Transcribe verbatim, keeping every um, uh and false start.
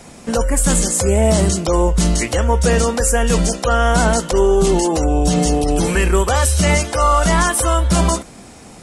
Lo que estás haciendo, te llamo pero me sale ocupado. Tú me robaste el corazón como